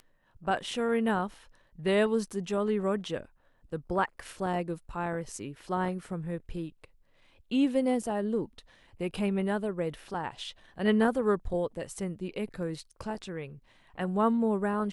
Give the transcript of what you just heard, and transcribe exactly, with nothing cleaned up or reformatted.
But sure enough, there was the Jolly Roger, the black flag of piracy flying from her peak. Even as I looked, there came another red flash, and another report that sent the echoes clattering, and one more round